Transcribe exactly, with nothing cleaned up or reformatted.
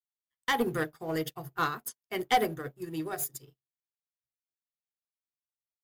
Edinburgh College of Art and Edinburgh University.